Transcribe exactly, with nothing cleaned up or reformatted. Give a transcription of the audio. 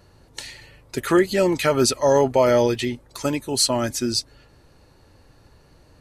The curriculum covers oral biology, clinical sciences,